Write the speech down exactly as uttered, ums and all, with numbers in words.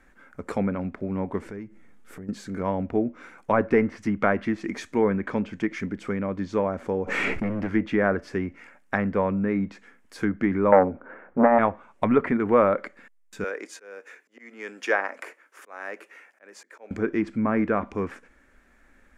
a comment on pornography, for example, identity badges, exploring the contradiction between our desire for individuality and our need to belong. Now, I'm looking at the work. It's a, it's a Union Jack flag, and it's a comp- it's made up of